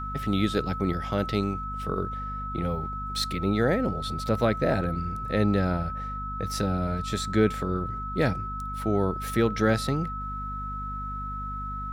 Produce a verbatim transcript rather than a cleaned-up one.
and you use it like when you're hunting for, you know, skinning your animals and stuff like that. And and uh, it's uh, it's just good for, yeah, for field dressing.